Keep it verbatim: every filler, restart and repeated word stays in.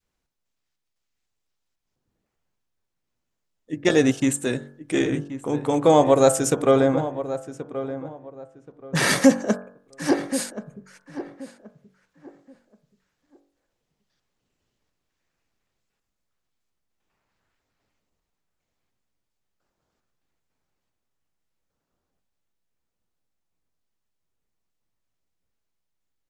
¿Y qué le dijiste? ¿Y qué, cómo, cómo, cómo abordaste ese problema? ¿Cómo abordaste ese problema? ¿Cómo abordaste ese problema?